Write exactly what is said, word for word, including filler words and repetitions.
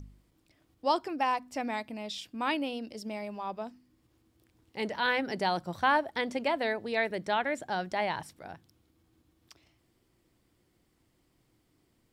Welcome back to Americanish. My name is Mariam Waba. And I'm Adela Kochab, and together we are the Daughters of Diaspora.